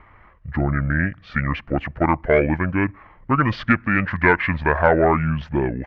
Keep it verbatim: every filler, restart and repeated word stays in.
Joining me, senior sports reporter Paul Livingood. We're going to skip the introductions, the how are yous, the